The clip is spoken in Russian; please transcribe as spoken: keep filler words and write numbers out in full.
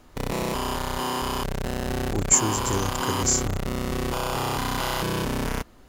учусь делать колесо